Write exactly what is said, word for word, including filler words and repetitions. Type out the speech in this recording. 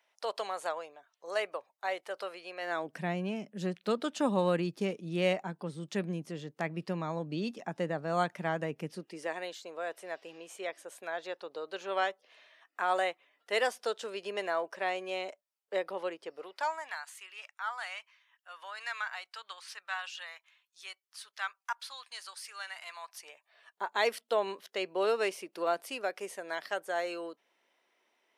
Toto ma zaujíma, lebo aj toto vidíme na Ukrajine, že toto, čo hovoríte, je ako z učebnice, že tak by to malo byť a teda veľakrát, aj keď sú tí zahraniční vojaci na tých misiách, sa snažia to dodržovať, ale teraz to, čo vidíme na Ukrajine, jak hovoríte, brutálne násilie, ale vojna má aj to do seba, že je, sú tam absolútne zosílené emócie. A aj v, tom, v tej bojovej situácii, v akej sa nachádzajú